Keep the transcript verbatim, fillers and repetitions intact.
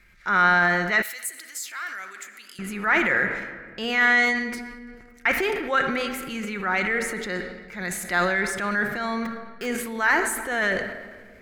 uh, that fits into this genre, which would be Easy Rider. And I think what makes Easy Rider such a kind of stellar stoner film is less the